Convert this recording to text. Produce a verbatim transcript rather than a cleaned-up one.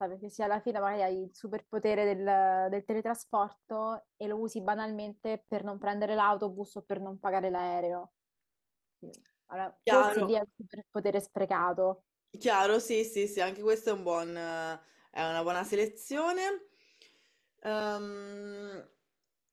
perché se alla fine magari hai il superpotere del, del teletrasporto e lo usi banalmente per non prendere l'autobus o per non pagare l'aereo. Allora, forse lì è Chiaro, un superpotere sprecato. chiaro, sì, sì, sì, anche questo è un buon, eh, è una buona selezione. Ehm,